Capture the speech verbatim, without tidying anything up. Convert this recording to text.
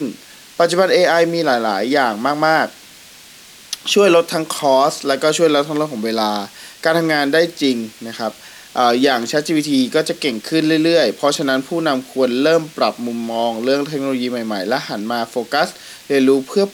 ปัจจุบัน เอ ไอ มีหลายๆอย่างมากๆช่วยลดทั้งคอสและก็ช่วยลดทั้งเรื่องของเวลาการทำงานได้จริงนะครับอ่าอย่าง ChatGPT ก็จะเก่งขึ้นเรื่อยๆเพราะฉะนั้นผู้นำควรเริ่มปรับมุมมองเรื่องเทคโนโลยีใหม่ๆและหันมาโฟกัสเรียนรู้เพื่อ